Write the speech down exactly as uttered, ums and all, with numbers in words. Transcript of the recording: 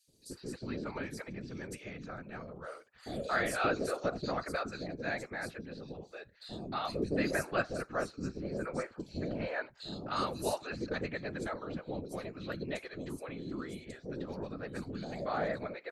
statistically somebody's going to get some N B A time down the road. All right, uh, so let's talk about this Gonzaga matchup just a little bit. Um, they've been less than impressive this season away from Spokane. Um, while this, I think I did the numbers at one point, it was like negative twenty-three is the total that they've been losing by when they get